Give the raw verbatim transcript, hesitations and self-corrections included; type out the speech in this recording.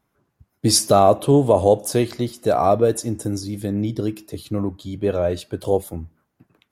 Bis dato war hauptsächlich der arbeitsintensive Niedrigtechnologiebereich betroffen.